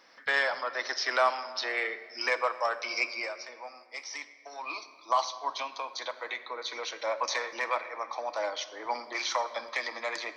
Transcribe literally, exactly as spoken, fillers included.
আমরা দেখেছিলাম যে লেবার পার্টি এগিয়ে আছে এবং এক্সিট পোল লাস্ট পর্যন্ত যেটা প্রেডিক্ট করেছিল সেটা হচ্ছে লেবার এবার ক্ষমতায় আসবে এবং বিল শর্ট এন্ড প্রিলিমিনারি যে